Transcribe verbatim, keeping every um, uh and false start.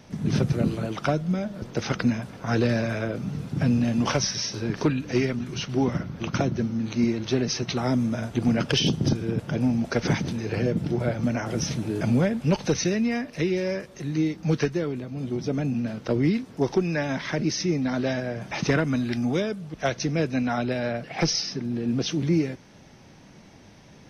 الفترة القادمة اتفقنا على أن نخصص كل أيام الأسبوع القادم للجلسة العامة لمناقشة قانون مكافحة الإرهاب ومنع غسل الأموال. النقطة الثانية هي اللي متداولة منذ زمن طويل، وكنا حريصين على احتراما للنواب اعتمادا على حس المسؤولية